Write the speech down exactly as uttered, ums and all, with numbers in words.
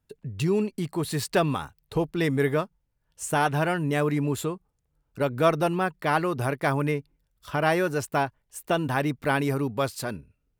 Dune इकोसिस्टममा थोप्ले मृग, साधारण न्याउरी मुसो र गर्दनमा कालो धर्का हुने खरायो जस्ता स्तनधारी प्राणीहरू बस्छन्।